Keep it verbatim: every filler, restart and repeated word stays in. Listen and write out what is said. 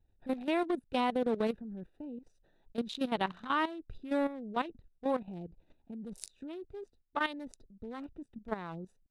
Her hair was gathered away from her face, and she had a high, pure, white forehead, and the straightest, finest, blackest brows.